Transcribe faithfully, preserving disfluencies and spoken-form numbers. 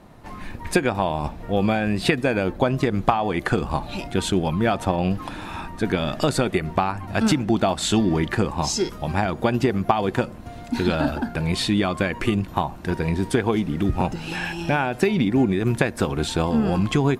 这个哈、哦，我们现在的关键八微克哈、哦，就是我们要从这个二十二点八要进步到十五微克哈、哦。是，我们还有关键八微克，这个等于是要再拼哈，这等于是最后一里路哈。那这一里路你们在走的时候，嗯、我们就会